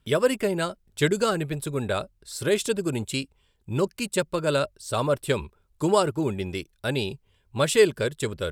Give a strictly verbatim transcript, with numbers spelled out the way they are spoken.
ఎవరికైనా చెడుగా అనిపించకుండా శ్రేష్ఠత గురించి నొక్కి చెప్పగల సామర్థ్యం కుమార్కు ఉండింది అని మషేల్కర్ చెబుతారు.